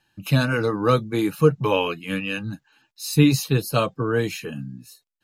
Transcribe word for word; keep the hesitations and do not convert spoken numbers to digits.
The Canada Rugby Football Union ceased its operations.